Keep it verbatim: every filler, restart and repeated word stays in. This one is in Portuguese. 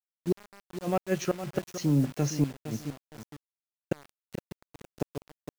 E a Margaret Robbie tá assim, tá assim, tá assim.